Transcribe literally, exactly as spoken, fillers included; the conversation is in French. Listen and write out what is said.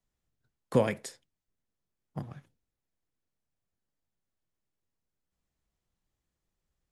correct, en vrai.